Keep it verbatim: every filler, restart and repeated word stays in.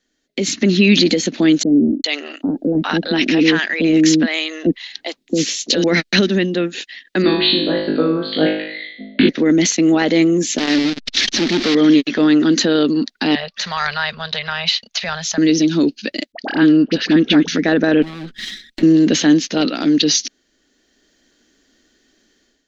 it's been hugely disappointing. Uh, like I can't really explain. It's just a whirlwind of emotions, I suppose. Like people were missing weddings. Um, some people were only going until uh, tomorrow night, Monday night. To be honest, I'm losing hope and just I'm trying to forget about it, in the sense that I'm just